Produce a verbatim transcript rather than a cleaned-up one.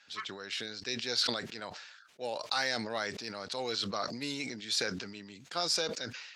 situations. They just like, you know, well, I am right. You know, it's always about me. And you said the me, me concept. And